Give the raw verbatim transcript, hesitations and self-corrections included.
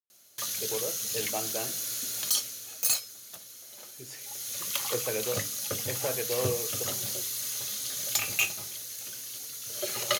¿Te acuerdas? El Bangtan. Esta que todo. Esta que todo.